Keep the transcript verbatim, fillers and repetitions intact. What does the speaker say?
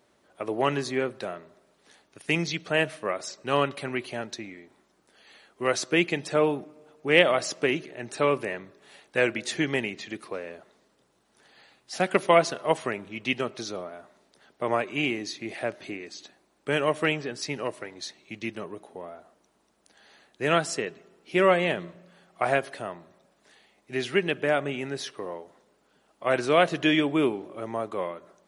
are the wonders you have done, the things you planned for us, no one can recount to you. Where I speak and tell, where I speak and tell of them, they would be too many to declare. Sacrifice and offering you did not desire, but my ears you have pierced. Burnt offerings and sin offerings you did not require. Then I said, here I am, I have come. It is written about me in the scroll. I desire to do your will, O my God.